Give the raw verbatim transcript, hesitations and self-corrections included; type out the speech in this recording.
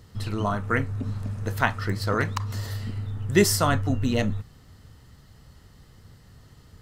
to the library, the factory, sorry. This side will be empty.